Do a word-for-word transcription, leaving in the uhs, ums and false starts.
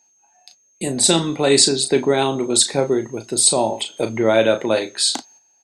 In some places the ground was covered with the salt of dried-up lakes.